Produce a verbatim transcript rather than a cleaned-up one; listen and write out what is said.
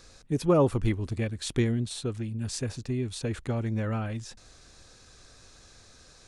It's well for people to get experience of the necessity of safeguarding their eyes.